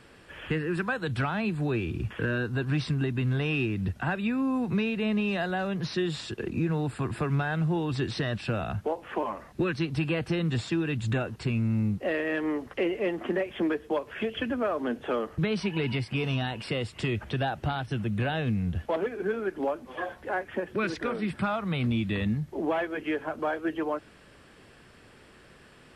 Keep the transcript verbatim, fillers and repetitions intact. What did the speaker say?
It was about the driveway uh, that recently been laid. Have you made any allowances, you know, for, for manholes, et cetera? What for? Well, to, to get into sewerage ducting. Um, in, in connection with what, future development, or? Basically just gaining access to, to that part of the ground. Well, who, who would want access to well, the Scottish ground? Power may need in. Why would you ha- Why would you want...